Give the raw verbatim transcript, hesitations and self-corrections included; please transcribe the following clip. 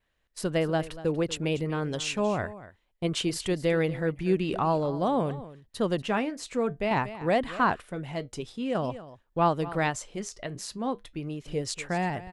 So they left the witch maiden on the shore, and she stood there in her beauty all alone, till the giant strode back red hot from head to heel, while the grass hissed and smoked beneath his tread.